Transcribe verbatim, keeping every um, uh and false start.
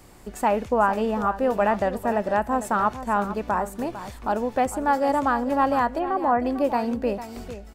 एक साइड को आ गई यहाँ पे। वो बड़ा डर सा लग रहा था, सांप था उनके पास में और वो पैसे वगैरह मांगने वाले आते हैं ना मॉर्निंग के टाइम पे।